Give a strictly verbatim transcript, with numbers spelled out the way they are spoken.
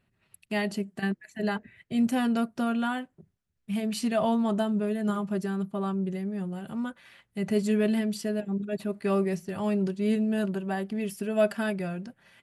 Gerçekten mesela intern doktorlar hemşire olmadan böyle ne yapacağını falan bilemiyorlar ama e, tecrübeli hemşireler onlara çok yol gösteriyor. on yıldır, yirmi yıldır belki bir sürü vaka gördü.